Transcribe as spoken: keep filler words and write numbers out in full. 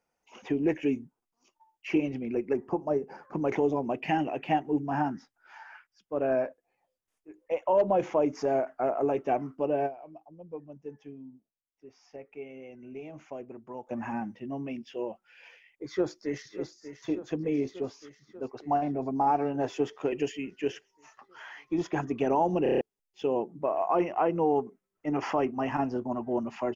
to literally change me, like like put my put my clothes on. I can't I can't move my hands. But uh, all my fights are, are, are like that. But uh, I remember I went into the second lane fight with a broken hand. You know what I mean? So it's just it's just it's to, to me it's just look, it's mind over matter, and that's just just you just you just have to get on with it. So, but I I know in a fight my hands are going to go in the first